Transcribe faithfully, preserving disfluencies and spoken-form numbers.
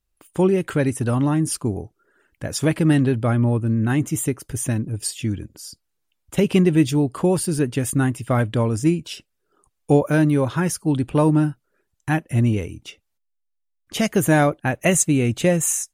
fully accredited online school that's recommended by more than ninety-six percent of students. Take individual courses at just ninety-five dollars each, or earn your high school diploma at any age. Check us out at s v h s